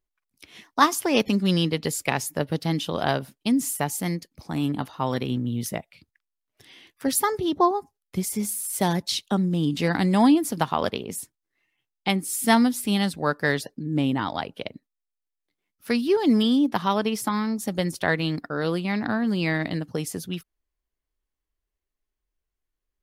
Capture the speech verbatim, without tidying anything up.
Lastly, I think we need to discuss the potential of incessant playing of holiday music. For some people, this is such a major annoyance of the holidays, and some of Santa's workers may not like it. For you and me, the holiday songs have been starting earlier and earlier in the places we